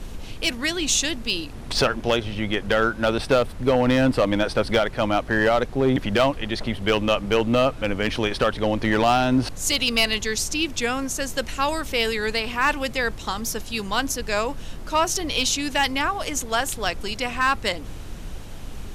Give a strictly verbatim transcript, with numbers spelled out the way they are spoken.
It really should be. Certain places you get dirt and other stuff going in, so I mean that stuff's got to come out periodically. If you don't, it just keeps building up and building up, and eventually it starts going through your lines. City Manager Steve Jones says the power failure they had with their pumps a few months ago caused an issue that now is less likely to happen.